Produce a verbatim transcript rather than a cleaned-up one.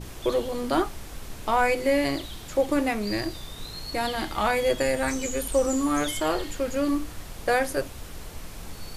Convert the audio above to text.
grubunda aile çok önemli. Yani ailede herhangi bir sorun varsa çocuğun derse